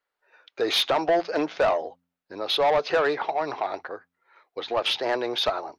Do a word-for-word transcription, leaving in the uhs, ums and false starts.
They stumbled and fell, and the solitary horn honker was left standing silent.